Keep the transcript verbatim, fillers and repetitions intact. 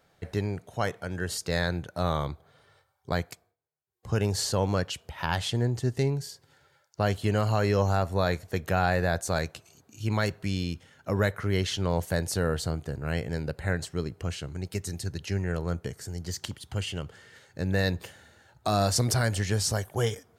I didn't quite understand, um, like putting so much passion into things. Like, you know how you'll have like the guy that's like, he might be a recreational fencer or something, right? And then the parents really push him and he gets into the junior Olympics and he just keeps pushing him. And then uh, sometimes you're just like, wait,